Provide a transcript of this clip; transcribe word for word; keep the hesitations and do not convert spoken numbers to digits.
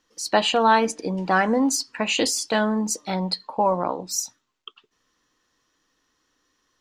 specialized in diamonds, precious stones and corals.